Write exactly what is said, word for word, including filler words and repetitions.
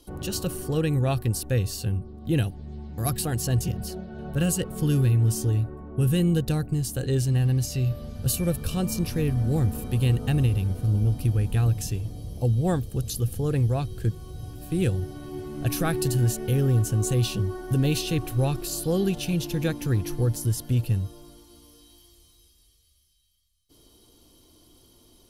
just a floating rock in space, and, you know, rocks aren't sentient. But as it flew aimlessly, within the darkness that is Animacy, a sort of concentrated warmth began emanating from the Milky Way galaxy, a warmth which the floating rock could feel. Attracted to this alien sensation, the mace-shaped rock slowly changed trajectory towards this beacon.